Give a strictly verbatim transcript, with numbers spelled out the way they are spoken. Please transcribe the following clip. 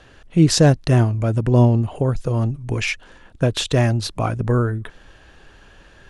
He sat down by the blown hawthorn bush that stands by the burg.